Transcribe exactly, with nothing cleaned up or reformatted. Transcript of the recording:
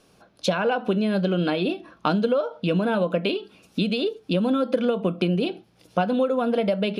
చాలా పుణ్యనదులు ఉన్నాయి. అందులో యమున ఒకటి. ఇది యమునోత్రిలో పుట్టింది. పదమూడు వందల డెబ్బై